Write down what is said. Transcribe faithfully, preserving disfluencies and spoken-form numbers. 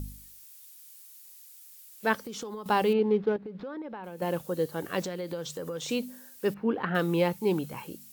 وقتی شما برای نجات جان برادر خودتان عجله داشته باشید، به پول اهمیت نمی دهید.